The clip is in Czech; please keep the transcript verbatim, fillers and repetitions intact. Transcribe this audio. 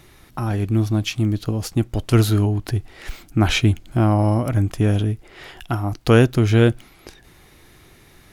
A jednoznačně mi to vlastně potvrzují ty naši uh, rentiéři. A to je to, že